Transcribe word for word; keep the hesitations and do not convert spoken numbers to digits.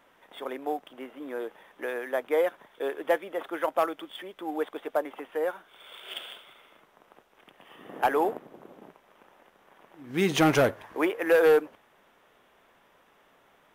sur les mots qui désignent euh, le, la guerre. Euh, David, est-ce que j'en parle tout de suite ou est-ce que c'est pas nécessaire? Allô? Oui, Jean-Jacques. Oui, le...